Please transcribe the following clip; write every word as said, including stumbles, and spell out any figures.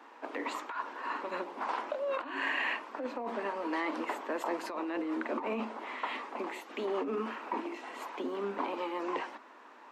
water spa. So, sobrang nice. Tapos, nag-sauna din kami. Nag-steam. We use the steam and